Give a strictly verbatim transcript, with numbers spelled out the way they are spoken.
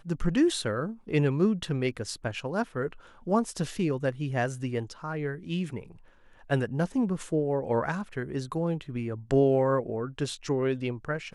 The producer, in a mood to make a special effort, wants to feel that he has the entire evening, and that nothing before or after is going to be a bore or destroy the impression.